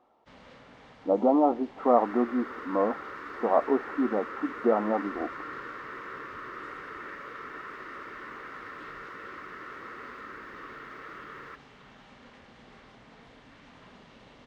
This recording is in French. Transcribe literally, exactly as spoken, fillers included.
La dernière victoire d'Auguste Mort sera aussi la toute dernière du groupe.